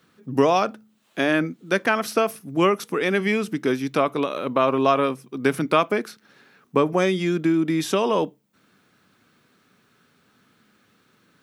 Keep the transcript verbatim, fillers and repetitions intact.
broad, and that kind of stuff works for interviews because you talk a lot about a lot of different topics. But when you do these solo